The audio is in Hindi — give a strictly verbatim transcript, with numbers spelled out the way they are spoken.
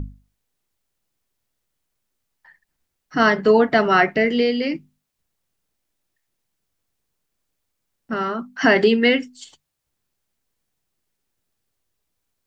हाँ, दो टमाटर ले ले। हाँ, हरी मिर्च।